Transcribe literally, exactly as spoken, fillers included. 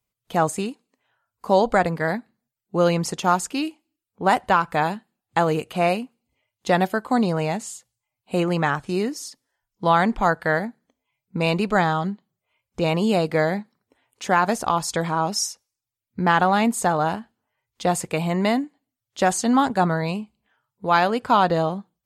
Kelsey, Cole Bredinger, William Sachowski, Let Daka, Elliot Kay, Jennifer Cornelius, Haley Matthews, Lauren Parker, Mandy Brown, Danny Yeager, Travis Osterhaus, Madeline Sella, Jessica Hinman, Justin Montgomery, Wiley Caudill,